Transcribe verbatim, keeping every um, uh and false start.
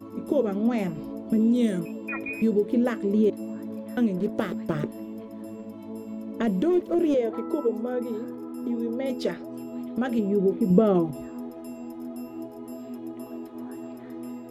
ko ba ngwen manyang yubo ki lak liye angin gi pat pat adoj oriye ki ko ba magi iwi mecha magi yubo ki baw